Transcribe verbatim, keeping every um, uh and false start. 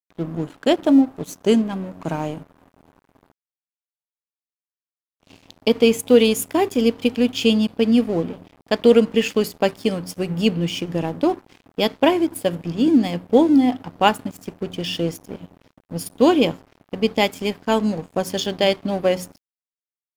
любовь к этому пустынному краю. Это история искателей приключений по неволе, которым пришлось покинуть свой гибнущий городок и отправиться в длинное, полное опасности путешествие. В историях обитателей холмов вас ожидает новая встреча